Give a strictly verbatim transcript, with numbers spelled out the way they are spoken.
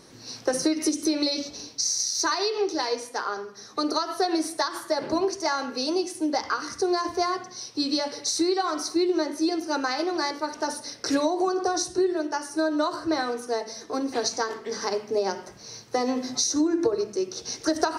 Das fühlt sich ziemlich Scheibenkleister an. Und trotzdem ist das der Punkt, der am wenigsten Beachtung erfährt, wie wir Schüler uns fühlen, wenn sie unserer Meinung einfach das Klo runterspülen und das nur noch mehr unsere Unverstandenheit nährt. Denn Schulpolitik trifft auch